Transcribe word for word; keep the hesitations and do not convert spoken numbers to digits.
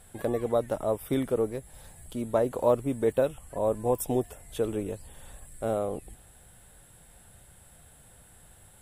करने के बाद आप फील करोगे कि बाइक और भी बेटर और बहुत स्मूथ चल रही है।